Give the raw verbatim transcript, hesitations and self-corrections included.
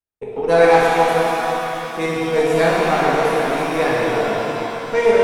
Una de las cosas que influenciaron a la familia, pero